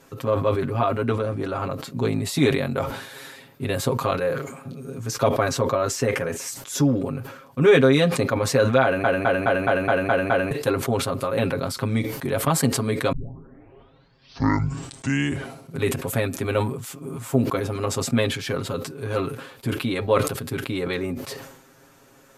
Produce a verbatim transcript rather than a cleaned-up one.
Vad, vad vill du ha då? Då ville han att gå in i Syrien då, i den så kallade, skapa en så kallad säkerhetszon. Och nu är det egentligen, kan man säga, att världen är den, är den, är den, är den, är den, är den, är den, telefonsamtal ändrar ganska mycket. Det fanns inte så mycket femtio, lite på femtio, men de funkar ju som någon sorts människosköld, så att höll Turkiet borta, för Turkiet vill inte